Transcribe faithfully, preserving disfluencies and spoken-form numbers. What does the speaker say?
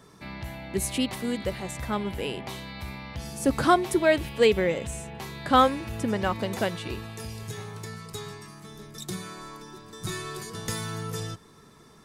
the street food that has come of age. So come to where the flavor is. Come to Manokan Country.